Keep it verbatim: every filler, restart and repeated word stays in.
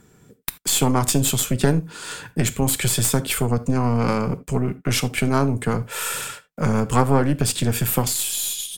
sur Martin sur ce week-end. Et je pense que c'est ça qu'il faut retenir euh, pour le, le championnat. Donc, euh, euh, bravo à lui parce qu'il a fait force